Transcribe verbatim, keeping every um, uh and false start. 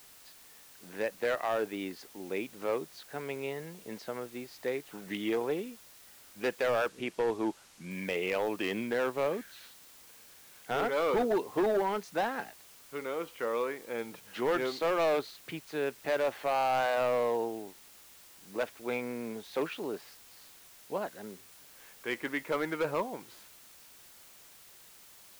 that there are these late votes coming in in some of these states? Really? That there are people who mailed in their votes? Huh? Who knows? Who, who wants that? Who knows, Charlie? And George you know, Soros, pizza pedophile, left-wing socialists. What? I'm. They could be coming to the homes.